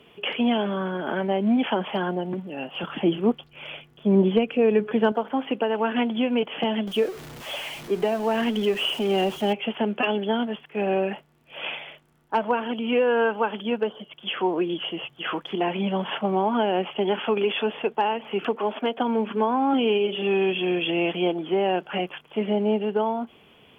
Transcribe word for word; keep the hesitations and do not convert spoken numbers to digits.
écrit un, un ami, enfin c'est un ami euh, sur Facebook, qui me disait que le plus important, c'est pas d'avoir un lieu, mais de faire lieu. Et d'avoir lieu. Et euh, c'est vrai que ça, ça me parle bien parce que avoir lieu, avoir lieu, bah, c'est ce qu'il faut. Oui, c'est ce qu'il faut qu'il arrive en ce moment. Euh, c'est-à-dire, il faut que les choses se passent, il faut qu'on se mette en mouvement. Et je, je, j'ai réalisé après toutes ces années dedans